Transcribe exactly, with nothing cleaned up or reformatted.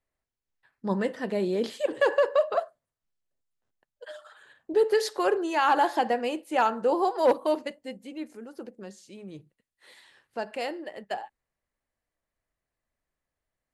مامتها جاية لي بتشكرني على خدماتي عندهم وبتدّيني الفلوس وبتمشّيني. فكان ده